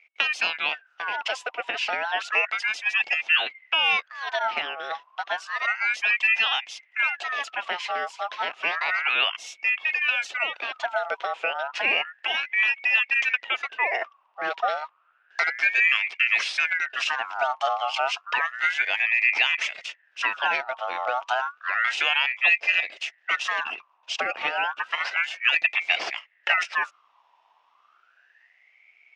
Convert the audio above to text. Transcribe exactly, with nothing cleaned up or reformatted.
Xavier, I mean, just the professional or small businesses like you feel. Uh, I don't care, but that's not always making jobs. Today's professionals look like for anything else, including those who don't have to remember for a long time, but might be up to the perfect role. Right, Paul? At a given month, you know, seventy percent of roll users aren't using automated actions. So if I remember your roll down, you're missing out on great candidates. Exactly. Start hiring professionals like a professional. That's true.